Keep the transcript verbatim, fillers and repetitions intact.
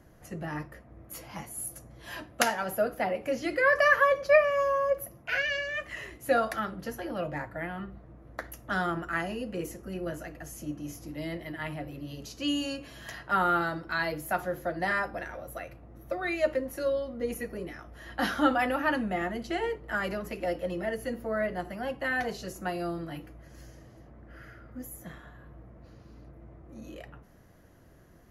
back-to-back test. But I was so excited because your girl got hundreds. Ah! So um, just like a little background, um, I basically was like a C D student, and I have A D H D. Um, I suffered from that when I was like three up until basically now. Um, I know how to manage it. I don't take like any medicine for it, nothing like that. It's just my own like, who's, uh, yeah.